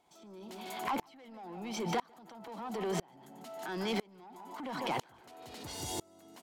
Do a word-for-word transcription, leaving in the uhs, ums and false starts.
Actuellement au musée d'art contemporain de Lausanne. Un événement couleur quatre.